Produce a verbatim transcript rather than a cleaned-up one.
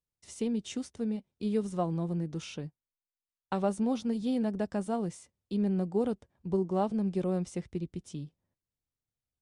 всеми чувствами ее взволнованной души. А возможно, ей иногда казалось, именно город был главным героем всех перипетий.